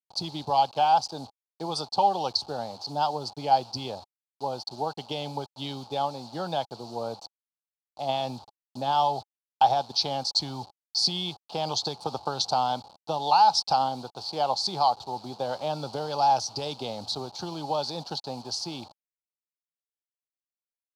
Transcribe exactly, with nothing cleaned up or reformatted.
T V broadcast, and it was a total experience, and that was the idea, was to work a game with you down in your neck of the woods. And now I had the chance to see Candlestick for the first time, the last time that the Seattle Seahawks will be there, and the very last day game. So it truly was interesting to see